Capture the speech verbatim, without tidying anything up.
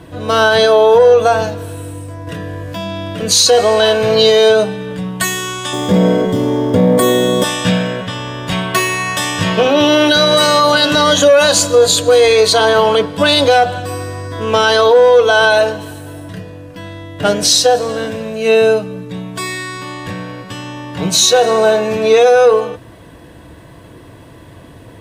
my old life and settle in you. No, in those restless ways I only bring up my old life and settle in you. And settle in you.